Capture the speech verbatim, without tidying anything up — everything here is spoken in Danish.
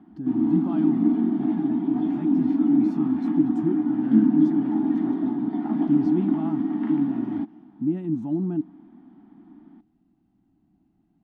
Vi var jo en rigtig, kan man sige, speditør, der lavede internationale transporter. D S V var en, mere en vognmand.